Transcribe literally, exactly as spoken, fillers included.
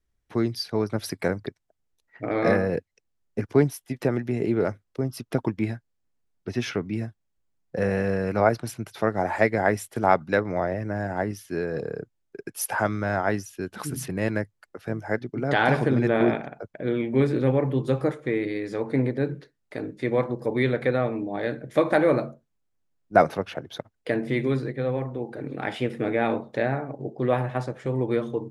بوينتس هو نفس الكلام كده. اه. آه البوينتس دي بتعمل بيها ايه بقى؟ البوينتس دي بتاكل بيها، بتشرب بيها. آه لو عايز مثلا تتفرج على حاجة، عايز تلعب لعبة معينة، عايز آه تستحمى، عايز تغسل سنانك، فاهم؟ الحاجات دي كلها انت عارف بتاخد من ال- البوينت. الجزء ده برضو اتذكر في ذا ووكينج ديد، كان في برضو قبيلة كده معينة، اتفرجت عليه ولا لأ؟ لا، ما اتفرجش عليه بصراحة. كان في جزء كده برضو كان عايشين في مجاعة وبتاع، وكل واحد حسب شغله بياخد